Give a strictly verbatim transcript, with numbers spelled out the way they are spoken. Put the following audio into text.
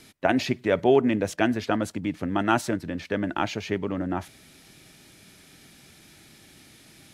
Dann schickte er Boten in das ganze Stammesgebiet von Manasse und zu den Stämmen Ascher, Schebulun und Naphtali.